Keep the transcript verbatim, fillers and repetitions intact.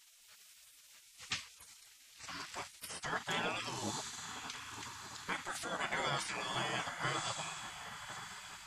I prefer to do this in the land of rhythm.